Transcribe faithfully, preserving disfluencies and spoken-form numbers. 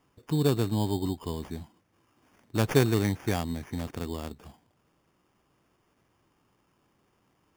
Cattura del nuovo glucosio. La cellula in fiamme fino al traguardo.